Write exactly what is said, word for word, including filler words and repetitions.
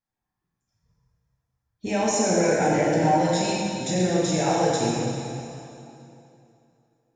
He also wrote on ethnology, general geology.